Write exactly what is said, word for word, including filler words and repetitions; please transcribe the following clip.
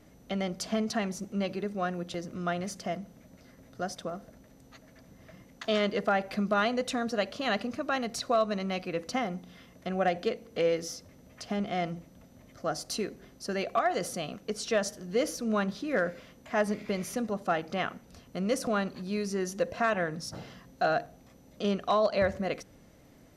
and then ten times negative one, which is minus ten, plus twelve. And if I combine the terms that I can, I can combine a twelve and a negative ten, and what I get is ten n plus two. So they are the same. It's just this one here hasn't been simplified down. And this one uses the patterns uh, in all arithmetic.